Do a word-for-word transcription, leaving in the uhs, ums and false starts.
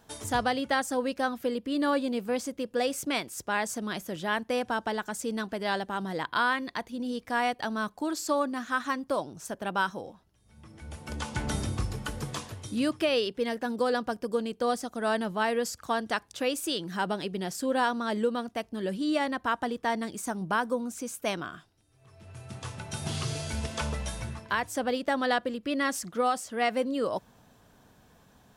Sa balita sa wikang Filipino, university placements para sa mga estudyante papalakasin ng federal na pamahalaan at hinihikayat ang mga kurso na hahantong sa trabaho. U K, pinagtanggol ang pagtugon nito sa coronavirus contact tracing habang ibinasura ang mga lumang teknolohiya na papalitan ng isang bagong sistema. At sa balita mula Pilipinas, gross revenue